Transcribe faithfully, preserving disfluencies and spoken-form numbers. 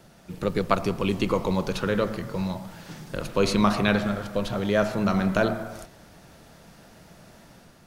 El propio partido político como tesorero, que como os podéis imaginar es una responsabilidad fundamental.